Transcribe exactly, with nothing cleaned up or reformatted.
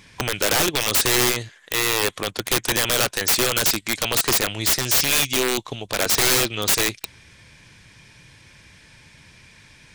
comentar algo, no sé, eh, de pronto que te llame la atención, así que digamos que sea muy sencillo como para hacer, no sé.